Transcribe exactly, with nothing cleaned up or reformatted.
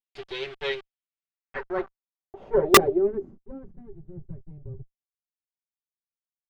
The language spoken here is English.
It's a game thing. Like, sure, yeah, you understand the game, but